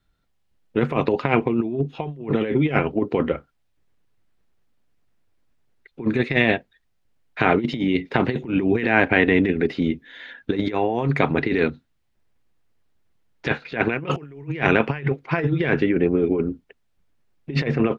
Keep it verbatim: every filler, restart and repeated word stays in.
และฝั่งตรงข้ามเขารู้ข้อมูลอะไรทุกอย่างของคุณหมดอ่ะคุณก็แค่หาวิธีทำให้คุณรู้ให้ได้ภายในหนึ่งนาทีและย้อนกลับมาที่เดิมจากจากนั้นเมื่อคุณรู้ทุกอย่างแล้วไพ่ทุกไพ่ทุกอย่างจะอยู่ในมือคุณนี่ใช้สำหรับ